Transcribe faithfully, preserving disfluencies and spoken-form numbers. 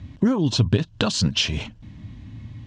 Rolls a bit, doesn't she?